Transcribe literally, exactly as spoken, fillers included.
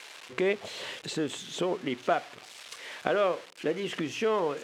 Okay, ce sont les papes. Alors, la discussion